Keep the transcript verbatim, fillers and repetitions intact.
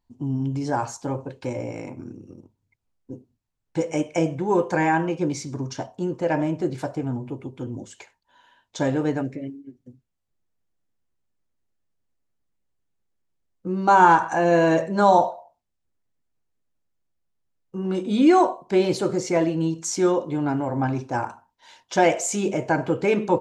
un disastro perché mm, è, è due o tre anni che mi si brucia interamente, difatti è venuto tutto il muschio. Cioè lo vedo anche... Ma eh, no, Mm, io penso che sia l'inizio di una normalità. Cioè, sì, è tanto tempo